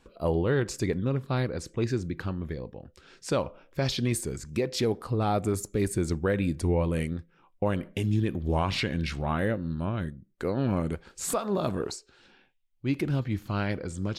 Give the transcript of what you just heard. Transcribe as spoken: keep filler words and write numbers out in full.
alerts to get notified as places become available. So, fashionistas, get your closet spaces ready, darling. Or an in-unit washer and dryer. My God. Sun lovers, we can help you find as much